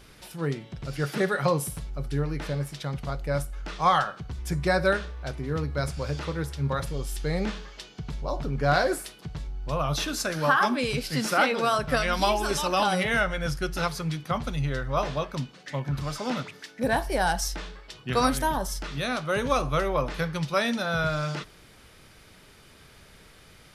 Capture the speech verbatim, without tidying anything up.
three of your favorite hosts of the EuroLeague Fantasy Challenge podcast are together at the EuroLeague Basketball headquarters in Barcelona, Spain. Welcome, guys. Well, I should say welcome. Javi should exactly. say welcome. I mean, I'm always alone here. I mean, it's good to have some good company here. Well, welcome. Welcome to Barcelona. Gracias. Yeah, ¿Cómo estás? Yeah, very well, very well. Can't complain. Uh,